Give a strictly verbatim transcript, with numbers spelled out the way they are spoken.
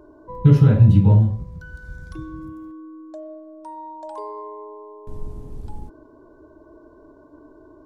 要出来看极光吗？